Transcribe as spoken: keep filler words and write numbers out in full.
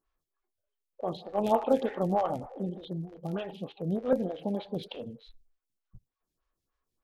Qualsevol altre que promora el desenvolupament sostenible de les zones pesqueres.